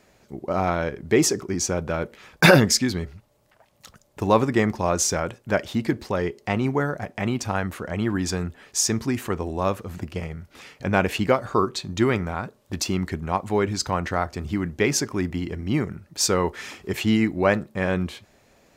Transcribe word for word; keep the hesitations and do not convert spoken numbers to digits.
uh, basically said that, excuse me, the love of the game clause said that he could play anywhere at any time for any reason, simply for the love of the game. And that if he got hurt doing that, the team could not void his contract and he would basically be immune. So if he went and